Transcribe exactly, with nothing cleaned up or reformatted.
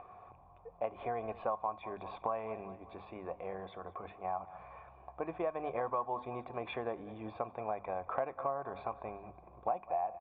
adhering itself onto your display, and you can just see the air sort of pushing out. But if you have any air bubbles, you need to make sure that you use something like a credit card or something like that.